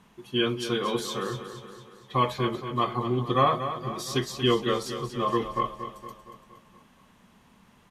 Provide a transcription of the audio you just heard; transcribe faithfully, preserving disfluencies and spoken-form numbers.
Khyentse Oser, taught him Mahamudra and the six yogas of Naropa.